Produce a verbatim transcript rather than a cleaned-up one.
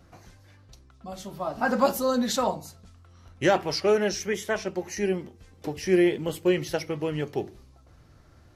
Ma shumë fat. Hajde pa të një shans. Ja, po shkojnë në shtëpi tash po këshirim, po këshiri mos po im që tash po bëjmë një pub.